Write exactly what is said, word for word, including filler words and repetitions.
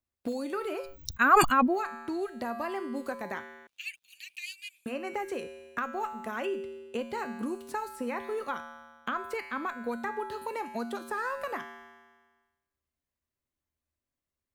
ᱯᱳᱭᱞᱳ ᱨᱮ ᱟᱢ ᱟᱵᱚᱣᱟᱜ ᱴᱩᱨ ᱰᱟᱵᱟᱞᱮᱢ ᱵᱩᱠ ᱟᱠᱟᱫᱟ ᱟᱨ ᱚᱱᱟ ᱛᱟᱭᱚᱢᱮᱢ ᱢᱮᱱ ᱮᱫᱟ ᱡᱮ ᱟᱵᱚᱣᱟᱜ ᱜᱟᱭᱤᱰ ᱮᱴᱟᱜ ᱜᱨᱩᱯ ᱥᱟᱶ ᱥᱮᱭᱟᱨ ᱦᱩᱭᱩᱜᱼᱟ। ᱟᱢ ᱪᱮᱫ ᱟᱢᱟᱜ ᱜᱚᱴᱟ ᱵᱩᱴᱟᱹ ᱠᱷᱚᱱᱮᱢ ᱚᱪᱚᱜ ᱥᱟᱦᱟ ᱟᱠᱟᱱᱟ?